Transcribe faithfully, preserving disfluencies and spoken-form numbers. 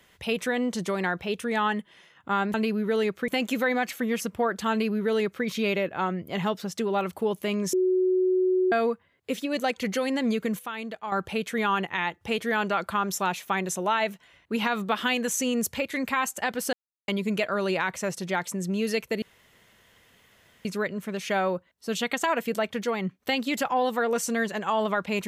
patron to join our Patreon. Um, Tandi, we really appreciate. Thank you very much for your support, Tandi. We really appreciate it. Um, it helps us do a lot of cool things. So if you would like to join them, you can find our Patreon at patreon.com slash find us alive. We have behind the scenes Patroncast episodes, and you can get early access to Jackson's music that he's written for the show. So check us out if you'd like to join. Thank you to all of our listeners and all of our patrons.